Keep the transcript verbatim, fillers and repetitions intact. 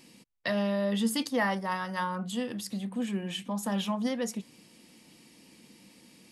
Euh, je sais qu'il y a, il y a- il y a un dieu, parce que du coup, je, je pense à janvier, parce que